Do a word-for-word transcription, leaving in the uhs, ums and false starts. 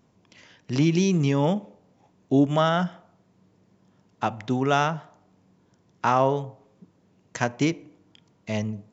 Lily Neo Umar Abdullah Al Khatib and